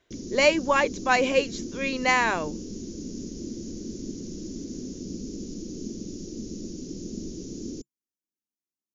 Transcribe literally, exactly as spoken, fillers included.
Lay white by H three now.